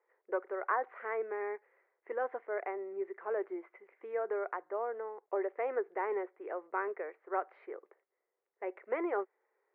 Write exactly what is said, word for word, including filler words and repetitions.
Doctor Alzheimer, philosopher and musicologist Theodor Adorno, or the famous dynasty of bankers Rothschild. Like many of